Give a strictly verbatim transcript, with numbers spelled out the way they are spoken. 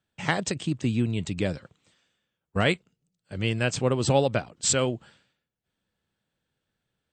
had to keep the union together, right? I mean, that's what it was all about. So